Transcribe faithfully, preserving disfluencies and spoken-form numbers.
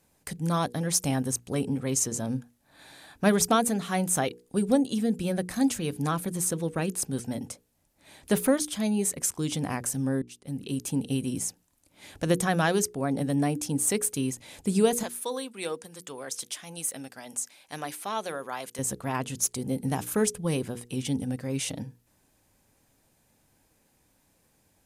could not understand this blatant racism. My response in hindsight, we wouldn't even be in the country if not for the civil rights movement. The first Chinese exclusion acts emerged in the eighteen eighties. By the time I was born in the nineteen sixties, the U S had fully reopened the doors to Chinese immigrants, and my father arrived as a graduate student in that first wave of Asian immigration.